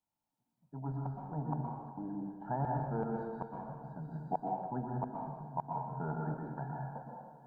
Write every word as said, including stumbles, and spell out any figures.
It was appointed to transverse and complete perfect round.